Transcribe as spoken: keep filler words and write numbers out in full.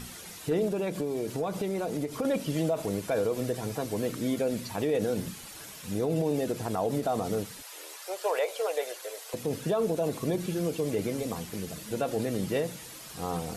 개인들의 그 종합체험이란 이게 금액 기준이다 보니까 여러분들이 항상 보면 이런 자료에는 내용문에도 다 나옵니다만은 스스로 랭킹을 매길 때는 보통 수량보다는 금액 기준으로 좀 매기는 게 많습니다. 그러다 보면 이제 아,